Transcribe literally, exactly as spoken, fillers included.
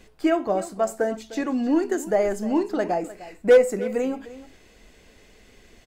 que eu gosto bastante, tiro muitas ideias muito legais desse livrinho.